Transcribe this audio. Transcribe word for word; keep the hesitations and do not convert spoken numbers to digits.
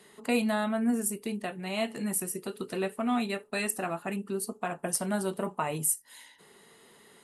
Ok, nada más necesito internet, necesito tu teléfono y ya puedes trabajar incluso para personas de otro país.